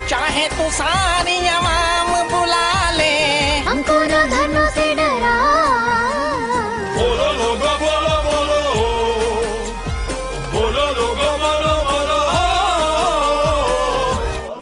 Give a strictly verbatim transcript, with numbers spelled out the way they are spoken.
चाहे तो सारी अवाम बुला ले, हमको ना धर्मों से डरा। बोलो लोगो बोलो बोलो, बोलो लोगो बोलो बोलो।